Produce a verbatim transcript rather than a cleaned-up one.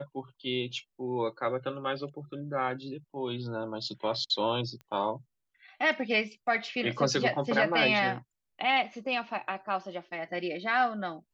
porque, tipo, acaba tendo mais oportunidade depois, né? Mais situações e tal. É, porque esse porte fino, E você consigo já, você comprar já tem mais, né? a... É, você tem a, fa- a calça de alfaiataria já ou não?